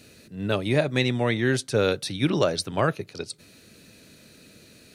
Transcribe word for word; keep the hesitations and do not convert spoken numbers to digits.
No, you have many more years to, to utilize the market because it's